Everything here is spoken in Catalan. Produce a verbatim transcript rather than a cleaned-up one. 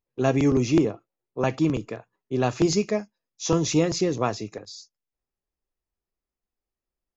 La biologia, la química i la física són ciències bàsiques.